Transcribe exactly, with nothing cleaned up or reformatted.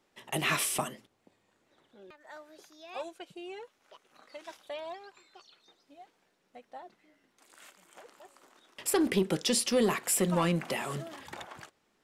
and have fun. Um, over here. Over here? Yeah. Okay, up there? Yeah. Yeah, like that. Some people just relax and wind down.